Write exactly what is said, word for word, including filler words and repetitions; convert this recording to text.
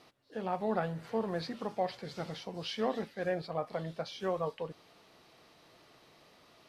Elabora informes i propostes de resolució referents a la tramitació d'autoritzacions